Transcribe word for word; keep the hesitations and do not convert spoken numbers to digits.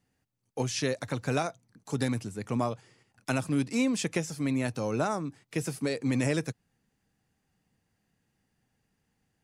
או שהכלכלה קודמת לזה. כלומר, אנחנו יודעים שכסף מניע את העולם, כסף מנהל את